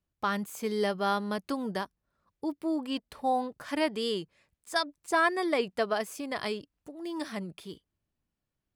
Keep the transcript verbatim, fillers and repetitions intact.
ꯄꯥꯟꯁꯤꯜꯂꯕ ꯃꯇꯨꯡꯗ ꯎꯄꯨꯒꯤ ꯊꯣꯡ ꯈꯔꯗꯤ ꯆꯞ ꯆꯥꯅ ꯂꯩꯇꯕ ꯑꯁꯤꯅ ꯑꯩ ꯄꯨꯛꯅꯤꯡ ꯍꯟꯈꯤ꯫